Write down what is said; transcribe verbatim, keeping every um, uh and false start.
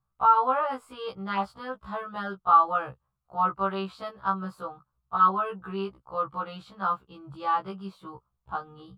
Power ꯑꯁꯤ national thermal power corporation ꯑꯃꯁꯨꯡ power grid corporation of ꯏꯟꯗꯤꯌꯥꯗꯒꯤꯁꯨ ꯐꯪꯏ꯫